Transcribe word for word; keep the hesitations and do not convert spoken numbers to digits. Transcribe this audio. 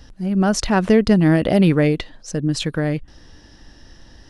"They must have their dinner at any rate," said Mister Grey.